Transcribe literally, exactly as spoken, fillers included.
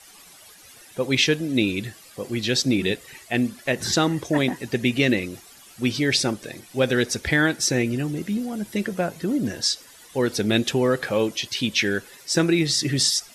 but we shouldn't need, but we just need it. And at some point at the beginning, we hear something, whether it's a parent saying, you know, maybe you want to think about doing this, or it's a mentor, a coach, a teacher, somebody who's, who's